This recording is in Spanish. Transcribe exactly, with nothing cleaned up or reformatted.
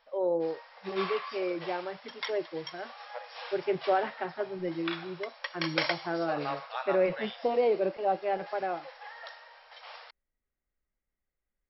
o muy de que llama este tipo de cosas, porque en todas las casas donde yo he vivido a mí me ha pasado algo. Pero esa historia yo creo que le va a quedar para